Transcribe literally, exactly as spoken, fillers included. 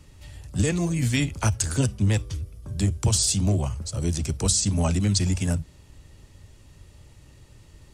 Là nous arrivons à trente mètres de poste Simoa. Ça veut dire que poste Simoa lui-même c'est lui qui n'a